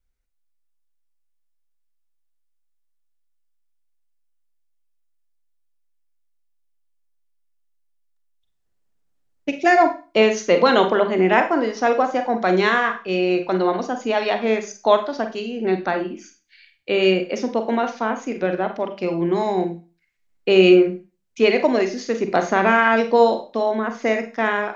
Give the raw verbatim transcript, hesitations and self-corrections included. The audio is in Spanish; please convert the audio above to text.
Sí, claro. Este, bueno, por lo general, cuando yo salgo así acompañada, eh, cuando vamos así a viajes cortos aquí en el país, eh, es un poco más fácil, ¿verdad? Porque uno eh, tiene, como dice usted, si pasara algo todo más cerca